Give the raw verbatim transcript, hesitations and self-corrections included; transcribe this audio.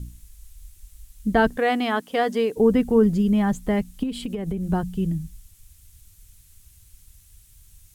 डाक्टरै ने आखेआ जे ओह्दे कोल जीने आस्तै किश गै दिन बाकी न।